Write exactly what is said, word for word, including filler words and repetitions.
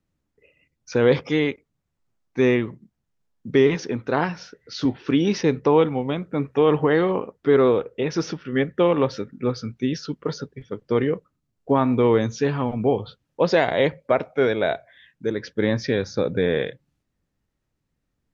Sabes que te ves, entras, sufrís en todo el momento, en todo el juego, pero ese sufrimiento lo, se- lo sentís súper satisfactorio cuando vences a un boss. O sea, es parte de la, de la experiencia de, so- de,